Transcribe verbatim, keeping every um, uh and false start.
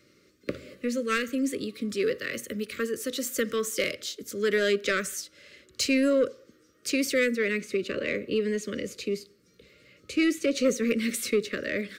There's a lot of things that you can do with this, and because it's such a simple stitch, it's literally just two two strands right next to each other. Even this one is two two stitches right next to each other.